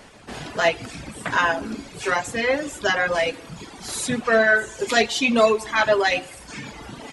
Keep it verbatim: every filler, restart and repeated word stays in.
like um, dresses that are like super, it's like she knows how to like